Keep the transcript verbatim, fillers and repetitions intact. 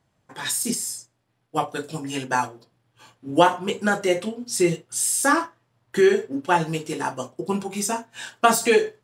pas six. Ou après combien le ba ou. Ou maintenant tête tout, c'est ça que vous pouvez mettre la banque. Vous comprenez pour qui ça? Parce que